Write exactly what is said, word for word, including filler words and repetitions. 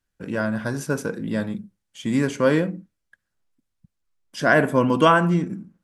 يعني حاسسها س- يعني شديدة شوية. مش عارف، هو الموضوع عندي